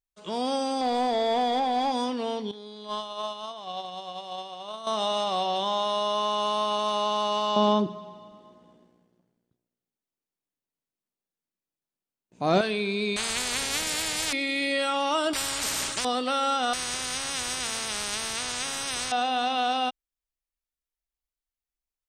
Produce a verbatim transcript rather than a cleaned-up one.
حي على الصلاة